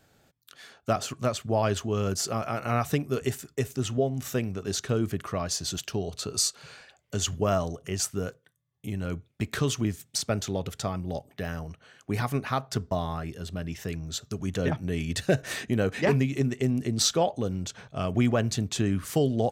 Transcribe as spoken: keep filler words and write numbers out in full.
That's that's wise words, uh, and I think that if if there's one thing that this COVID crisis has taught us as well, is that, you know, because we've spent a lot of time locked down, we haven't had to buy as many things that we don't yeah. need. you know, yeah. in the in in in Scotland, uh, we went into full lockdown